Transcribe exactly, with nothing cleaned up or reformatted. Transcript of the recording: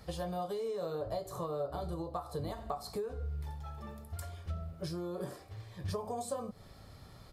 J'aimerais euh, être euh, un de vos partenaires parce que je j'en consomme.